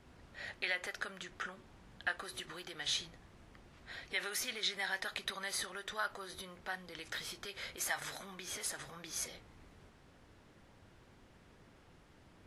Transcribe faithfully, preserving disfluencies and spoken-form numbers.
et la tête comme du plomb à cause du bruit des machines. Il y avait aussi les générateurs qui tournaient sur le toit à cause d'une panne d'électricité, et ça vrombissait, ça vrombissait.